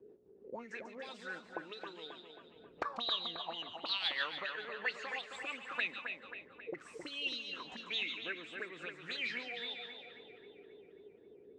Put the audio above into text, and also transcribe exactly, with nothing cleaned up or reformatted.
Well, it wasn't literally hung on fire, but we saw something. It seemed to be. There was, there was a visual